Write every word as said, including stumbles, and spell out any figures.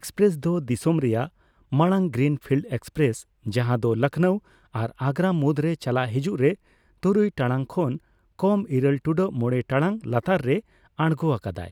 Express ᱫᱚ ᱫᱤᱥᱚᱢ ᱨᱮᱭᱟᱜ ᱢᱟᱲᱟᱝ ᱜᱨᱤᱱᱯᱷᱤᱞᱰ ᱮᱠᱥᱯᱨᱮᱥ, ᱡᱟᱦᱟᱸ ᱫᱚ ᱞᱚᱠᱷᱱᱳ ᱟᱨ ᱟᱜᱽᱨᱟ ᱢᱩᱫᱽᱨᱮ ᱪᱟᱞᱟᱜ ᱦᱤᱡᱩᱜ ᱨᱮ ᱛᱩᱨᱩᱭ ᱴᱟᱲᱟᱝ ᱠᱷᱚᱱ ᱠᱚᱢ ᱤᱨᱟᱹᱞ ᱴᱩᱰᱟᱹᱜ ᱢᱚᱲᱮ ᱴᱟᱲᱟᱝ ᱞᱟᱛᱟᱨ ᱨᱮ ᱟᱲᱜᱳ ᱟᱠᱟᱫᱟᱭ ᱾